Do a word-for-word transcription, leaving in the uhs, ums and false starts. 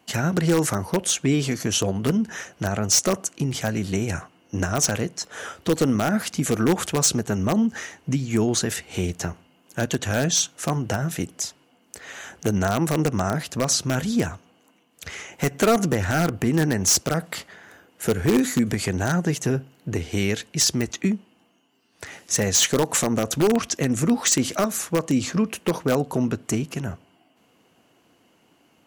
Gabriel van Gods wegen gezonden naar een stad in Galilea, Nazareth, tot een maagd die verloofd was met een man die Jozef heette, uit het huis van David. De naam van de maagd was Maria. Hij trad bij haar binnen en sprak: Verheug u, begenadigde, de Heer is met u. Zij schrok van dat woord en vroeg zich af wat die groet toch wel kon betekenen.